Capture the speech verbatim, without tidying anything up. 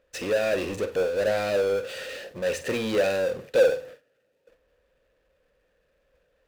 tesis de posgrado, maestría, todo.